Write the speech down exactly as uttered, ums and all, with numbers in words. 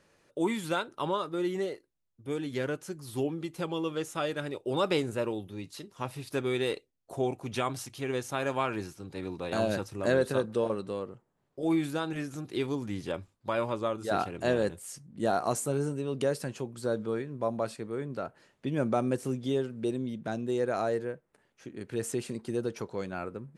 O yüzden ama böyle yine böyle yaratık, zombi temalı vesaire hani ona benzer olduğu için hafif de böyle korku, jump scare vesaire var Resident Evil'da yanlış Evet. Evet hatırlamıyorsam. evet, doğru doğru. O yüzden Resident Evil diyeceğim. Biohazard'ı Ya seçerim yani. evet. Ya aslında Resident Evil gerçekten çok güzel bir oyun. Bambaşka bir oyun da. Bilmiyorum, ben Metal Gear benim bende yeri ayrı. Şu, PlayStation ikide de çok oynardım.